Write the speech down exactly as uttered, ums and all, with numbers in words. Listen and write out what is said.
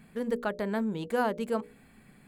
பேருந்து கட்டணம் மிக அதிகம்.